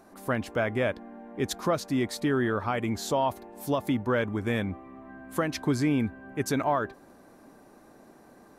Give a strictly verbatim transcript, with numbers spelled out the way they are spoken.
French baguette, its crusty exterior hiding soft, fluffy bread within. French cuisine, it's an art.